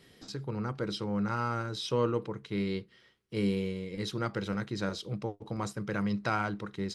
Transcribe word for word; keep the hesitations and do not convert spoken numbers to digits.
con una persona solo porque eh, es una persona quizás un poco más temperamental, porque